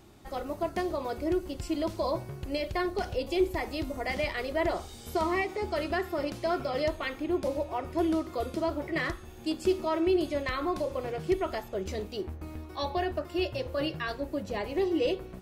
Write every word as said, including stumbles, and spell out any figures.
कर्मकर्ता मध्यरु किछि लोक नेतांको एजेंट साजी भड़ारे आनिबार सहायता करिबा सहित दलीय पांठिरु बहु अर्थ लूट करुवा घटना किछि कर्मी निज नाम गोपन रखी प्रकाश करिसंती। अपरपक्षे एपरि आगु को जारी रहिले